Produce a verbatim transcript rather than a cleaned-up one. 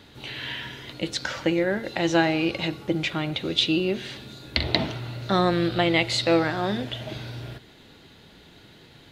It's clear, as I have been trying to achieve. Um, my next go round,